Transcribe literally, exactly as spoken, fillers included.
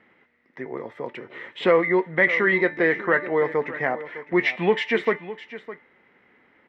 the oil filter. So you'll make sure you get the correct oil filter cap, which looks just like looks just like